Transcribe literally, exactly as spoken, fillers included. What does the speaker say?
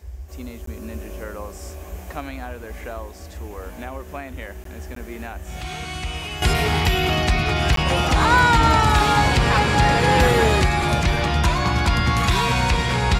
Teenage Mutant Ninja Turtles Coming Out of Their Shells tour. Now we're playing here, and it's gonna be nuts.